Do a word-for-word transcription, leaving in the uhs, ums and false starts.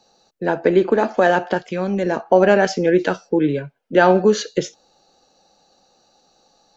La película fue adaptación de la obra La señorita Julia, de Auguste St.